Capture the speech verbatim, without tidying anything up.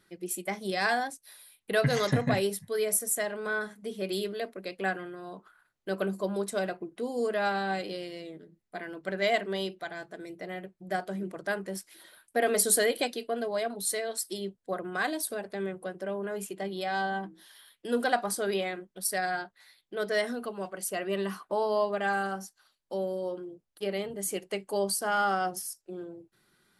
visitas guiadas. Creo que en otro país pudiese ser más digerible porque, claro, no, no conozco mucho de la cultura, eh, para no perderme y para también tener datos importantes. Pero me sucede que aquí cuando voy a museos y por mala suerte me encuentro una visita guiada, nunca la paso bien. O sea, no te dejan como apreciar bien las obras o quieren decirte cosas. mm,